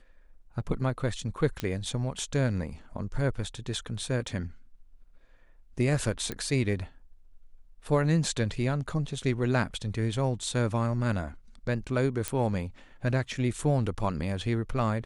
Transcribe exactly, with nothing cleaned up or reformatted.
I put my question quickly and somewhat sternly, on purpose to disconcert him. The effort succeeded. For an instant he unconsciously relapsed into his old servile manner, bent low before me, and actually fawned upon me as he replied,